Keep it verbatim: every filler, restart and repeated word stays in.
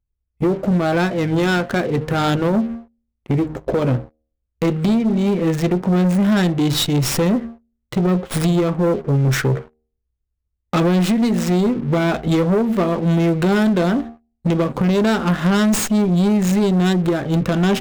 y'okumara emyaka etaano tirikukora. Ediini ezirikuba zihandikiise tibakuziihaho omushoro. Abajulizi ba Yehova omu Uganda nibakorera ahansi y'eiziina rya International